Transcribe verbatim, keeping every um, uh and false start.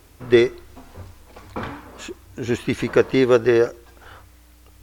de justificativa de